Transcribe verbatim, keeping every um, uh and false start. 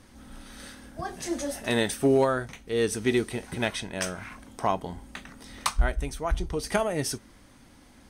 What you just and then four is a video connection error problem. All right, thanks for watching. Post a comment and